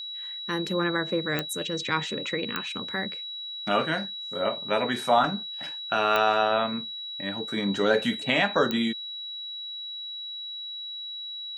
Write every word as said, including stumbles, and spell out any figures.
um, to one of our favorites, which is Joshua Tree National Park. Okay, well, that'll be fun. Um, and hopefully enjoy that. Do you camp or do you